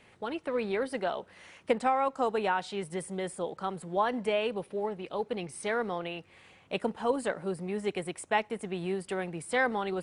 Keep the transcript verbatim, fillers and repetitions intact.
twenty-three years ago. Kentaro Kobayashi's dismissal comes one day before the opening ceremony. A composer whose music is expected to be used during the ceremony was